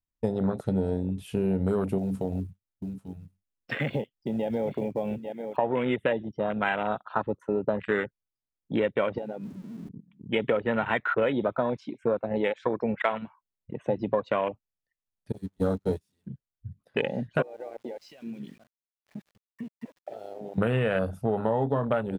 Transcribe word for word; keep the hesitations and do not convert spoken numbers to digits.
那你们可能是没有中锋，中锋。对，今年没有中锋，好不容易赛季前买了哈弗茨，但是也表现的也表现的还可以吧，刚有起色，但是也受重伤嘛，也赛季报销了。对，比较可惜。对，说到这儿比较羡慕你们。呃，我们也我们欧冠半决